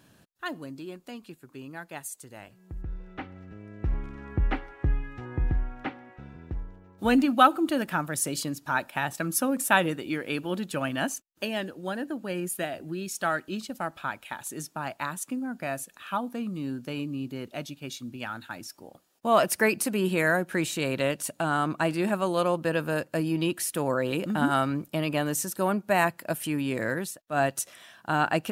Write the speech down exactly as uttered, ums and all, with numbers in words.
Hi, Wendy, and thank you for being our guest today. Wendy, welcome to the Conversations podcast. I'm so excited that you're able to join us. And one of the ways that we start each of our podcasts is by asking our guests how they knew they needed education beyond high school. Well, it's great to be here. I appreciate it. Um, I do have a little bit of a, a unique story. Mm-hmm. Um, and again, this is going back a few years, but uh, I can